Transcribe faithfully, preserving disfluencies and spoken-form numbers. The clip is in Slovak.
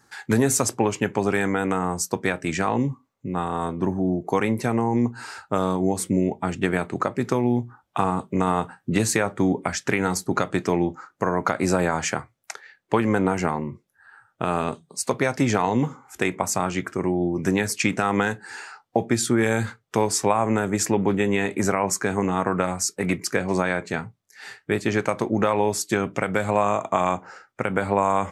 Dnes sa spoločne pozrieme na stopiaty žalm, na druhú Korinťanom, ôsmu až deviatu kapitolu a na desiatu až trinástu kapitolu proroka Izajáša. Poďme na žalm. stopiaty žalm v tej pasáži, ktorú dnes čítame, opisuje to slávne vyslobodenie izraelského národa z egyptského zajatia. Viete, že táto udalosť prebehla a prebehla